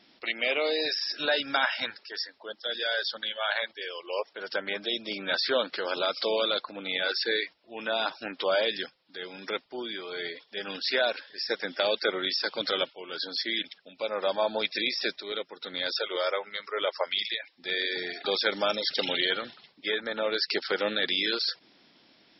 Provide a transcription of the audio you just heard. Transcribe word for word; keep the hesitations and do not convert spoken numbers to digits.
Primero es la imagen que se encuentra allá, es una imagen de dolor, pero también de indignación, que ojalá toda la comunidad se una junto a ello, de un repudio, de denunciar este atentado terrorista contra la población civil. Un panorama muy triste. Tuve la oportunidad de saludar a un miembro de la familia, de dos hermanos que murieron, diez menores que fueron heridos.